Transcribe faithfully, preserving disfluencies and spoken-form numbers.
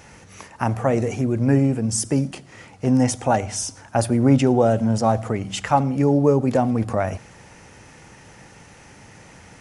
And pray that he would move and speak in this place as we read your word and as I preach. Come, your will be done, we pray.